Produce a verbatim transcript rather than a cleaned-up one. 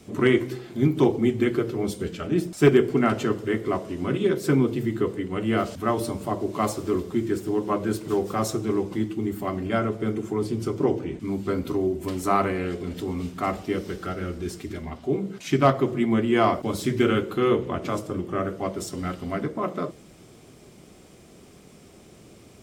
proiect întocmit de către un specialist, se depune acel proiect la primărie, se notifică primăria, vreau să-mi fac o casă de locuit, este vorba despre o casă de locuit unifamiliară pentru folosință proprie, nu pentru vânzare într-un cartier pe care îl deschidem acum. Și dacă primăria consideră că această lucrare poate să meargă mai departe,